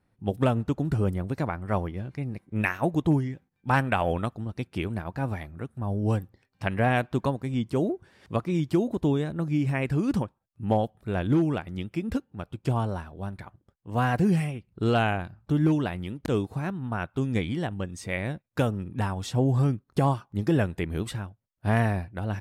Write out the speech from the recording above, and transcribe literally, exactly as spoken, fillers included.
Một lần tôi cũng thừa nhận với các bạn rồi á, cái não của tôi á, ban đầu nó cũng là cái kiểu não cá vàng rất mau quên. Thành ra tôi có một cái ghi chú, và cái ghi chú của tôi á, nó ghi hai thứ thôi. Một là lưu lại những kiến thức mà tôi cho là quan trọng. Và thứ hai là tôi lưu lại những từ khóa mà tôi nghĩ là mình sẽ cần đào sâu hơn cho những cái lần tìm hiểu sau. À, đó là